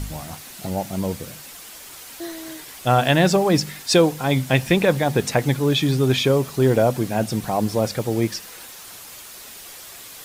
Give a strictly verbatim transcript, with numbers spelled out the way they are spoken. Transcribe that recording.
Laura. I I'm over it. Uh, and as always, so I, I think I've got the technical issues of the show cleared up. We've had some problems the last couple of weeks.